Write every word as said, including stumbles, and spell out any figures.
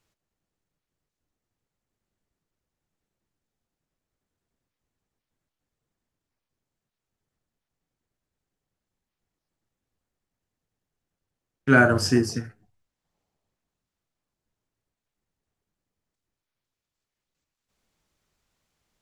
Claro, sí, sí.